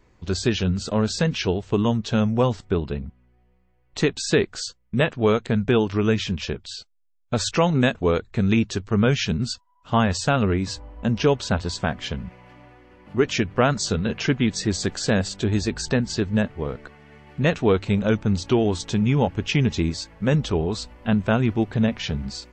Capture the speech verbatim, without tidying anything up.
decisions are essential for long-term wealth building. Tip six. Network and build relationships. A strong network can lead to promotions, higher salaries, and job satisfaction. Richard Branson attributes his success to his extensive network. Networking opens doors to new opportunities, mentors, and valuable connections.